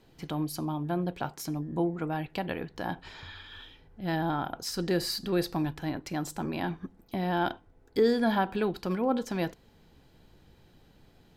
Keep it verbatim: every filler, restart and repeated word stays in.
till de som använder platsen och bor och verkar där ute. Eh, så det, då är Spånga-Tensta med. Eh, I det här pilotområdet som vi